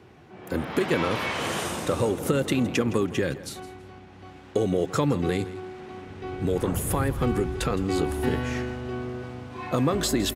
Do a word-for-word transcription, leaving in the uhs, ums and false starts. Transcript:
and big enough to hold thirteen jumbo jets, or more commonly, more than five hundred tons of fish. Amongst these